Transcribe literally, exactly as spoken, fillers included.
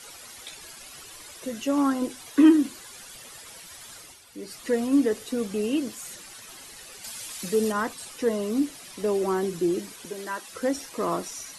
To join, you string the two beads. Do not string the one bead. Do not crisscross